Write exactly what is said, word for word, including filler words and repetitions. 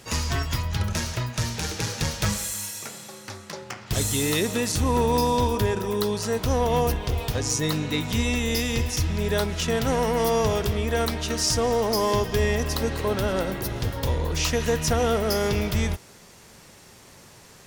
اگه به زور روزگار از زندگیت میرم کنار، میرم که ثابت بکنم عاشقتم.